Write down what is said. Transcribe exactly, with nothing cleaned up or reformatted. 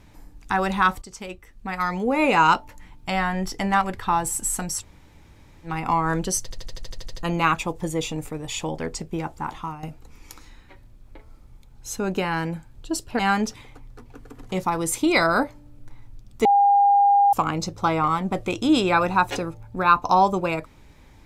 I would have to take my arm way up, and, and that would cause some in my arm, just a natural position for the shoulder to be up that high. So again, just and if I was here, the fine to play on, but the E I would have to wrap all the way across.